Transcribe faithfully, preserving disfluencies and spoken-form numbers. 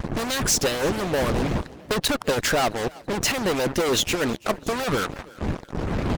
The next day, in the morning, they took their travel, intending a day's journey up the river.